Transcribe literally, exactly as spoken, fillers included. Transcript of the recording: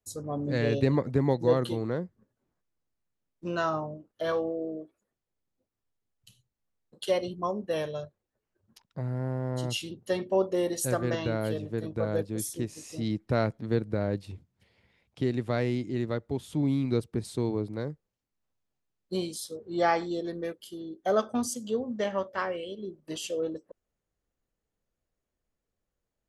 se o nome É dele. Demo- Do Demogorgon, que... né? Não, é o que era irmão dela, que Ah, ti- tem poderes é também, que verdade, ele tem poder verdade. Eu psíquico. esqueci, tá, verdade. Que ele vai, ele vai possuindo as pessoas, né? Isso. E aí ele meio que. Ela conseguiu derrotar ele, deixou ele